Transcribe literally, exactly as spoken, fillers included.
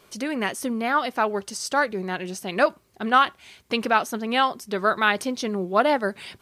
to doing that. So now if I were to start doing that and just say, nope, I'm not, think about something else, divert my attention, whatever,